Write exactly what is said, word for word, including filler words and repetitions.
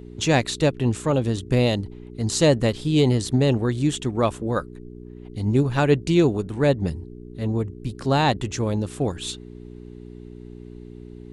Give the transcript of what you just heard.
Jack stepped in front of his band and said that he and his men were used to rough work and knew how to deal with Redman and would be glad to join the force.